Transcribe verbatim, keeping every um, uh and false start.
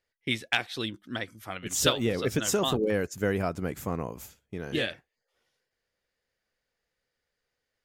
he's actually making fun of himself. So, yeah, so if it's no self-aware, fun. It's very hard to make fun of, you know. Yeah.